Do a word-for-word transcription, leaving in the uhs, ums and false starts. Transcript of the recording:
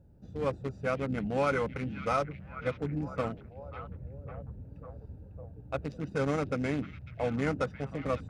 associado à memória, ao aprendizado e à cognição. A testosterona também aumenta as concentrações